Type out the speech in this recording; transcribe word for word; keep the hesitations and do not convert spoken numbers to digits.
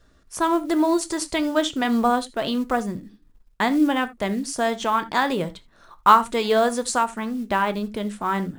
Some of the most distinguished members were imprisoned, and one of them, Sir John Eliot, after years of suffering, died in confinement.